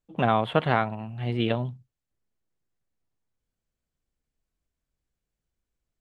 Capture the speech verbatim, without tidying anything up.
lúc nào xuất hàng hay gì không?